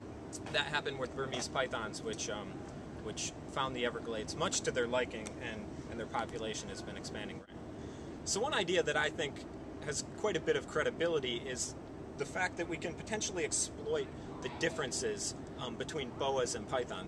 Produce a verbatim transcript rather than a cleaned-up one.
that happened with Burmese pythons, which um, which found the Everglades much to their liking, and, and their population has been expanding. So one idea that I think has quite a bit of credibility is the fact that we can potentially exploit the differences um, between boas and pythons.